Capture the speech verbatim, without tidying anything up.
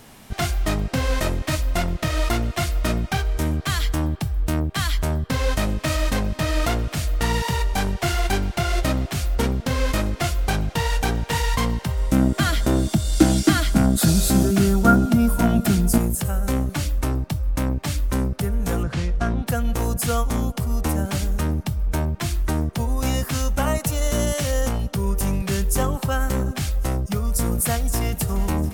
在街头